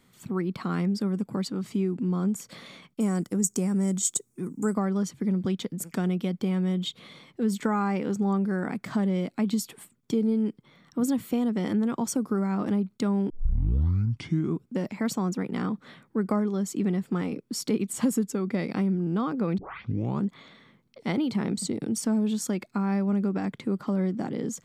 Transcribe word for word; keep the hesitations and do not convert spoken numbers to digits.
three times over the course of a few months, and it was damaged. Regardless if you're going to bleach it, it's going to get damaged. It was dry, it was longer, I cut it. I just didn't, I wasn't a fan of it. And then it also grew out, and I don't want to the hair salons right now, regardless, even if my state says it's okay, I am not going to one anytime soon. So I was just like, I want to go back to a color that is